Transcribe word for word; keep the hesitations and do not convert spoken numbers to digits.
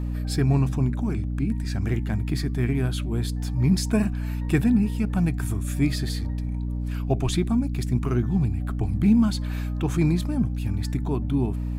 σε μονοφωνικό ελ πι της αμερικανικής εταιρείας Westminster και δεν έχει επανεκδοθεί σε σι ντι. Όπως είπαμε και στην προηγούμενη εκπομπή μας, το φηνισμένο πιανιστικό ντουο